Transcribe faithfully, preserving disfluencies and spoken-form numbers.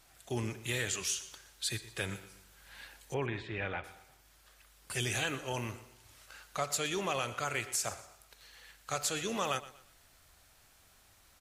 kun Jeesus sitten oli siellä. Eli hän on, katso Jumalan karitsa, katso Jumalan